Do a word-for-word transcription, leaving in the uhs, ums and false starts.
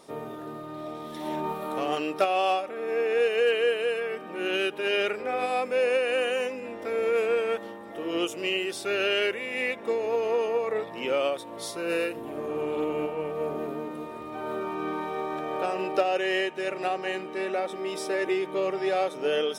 Cantaré eternamente tus misericordias, Señor. Cantaré eternamente las misericordias del